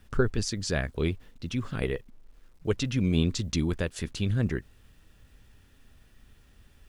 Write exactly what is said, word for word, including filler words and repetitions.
purpose exactly did you hide it? What did you mean to do with that fifteen hundred?